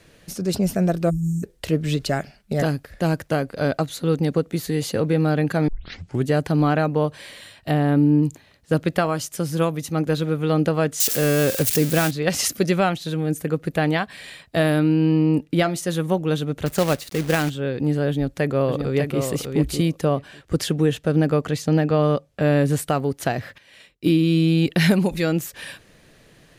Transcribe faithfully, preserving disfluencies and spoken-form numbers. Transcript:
Jest to dość niestandardowy tryb życia. Jak... Tak, tak, tak. Absolutnie podpisuję się obiema rękami. Powiedziała Tamara, bo um, zapytałaś, co zrobić, Magda, żeby wylądować e, w tej branży. Ja się spodziewałam, szczerze mówiąc, tego pytania. Um, ja myślę, że w ogóle, żeby pracować w tej branży, niezależnie od tego, w jakiej jesteś płci, jakiej... to potrzebujesz pewnego określonego e, zestawu cech. I mówiąc